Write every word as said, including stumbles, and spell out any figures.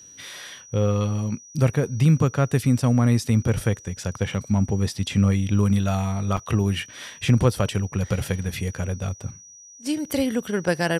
Doar că, din păcate, ființa umană este imperfectă, exact așa cum am povestit și noi luni la, la Cluj, și nu poți face lucrurile perfect de fiecare dată. Zi-mi trei lucruri pe care